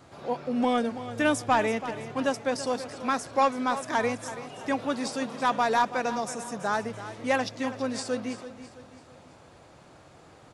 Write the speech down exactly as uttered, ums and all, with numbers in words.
humano, transparente, onde as pessoas mais pobres, mais carentes, tenham condições de trabalhar para a nossa cidade e elas tenham condições de